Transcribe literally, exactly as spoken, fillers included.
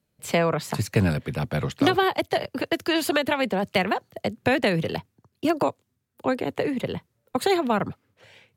seurassa. Siis kenelle pitää perustaa? No vaan, että, että kun jos sä menet ravintolaan, terve, että pöytä yhdelle. Ihanko oikein, että yhdelle? Onko se ihan varma?